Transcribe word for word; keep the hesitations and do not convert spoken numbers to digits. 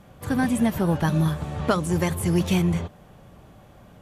quatre-vingt-dix-neuf euros par mois. Portes ouvertes ce week-end.